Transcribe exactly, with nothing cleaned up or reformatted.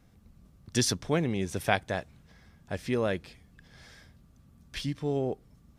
disappointed me is the fact that I feel like people